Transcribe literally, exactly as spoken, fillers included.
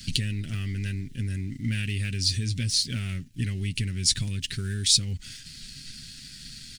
weekend, um, and then and then Maddie had his his best uh, you know weekend of his college career. So